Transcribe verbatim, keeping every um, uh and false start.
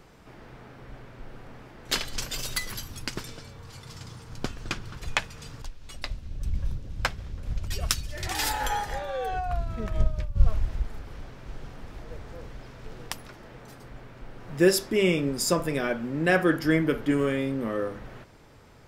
This being something I've never dreamed of doing or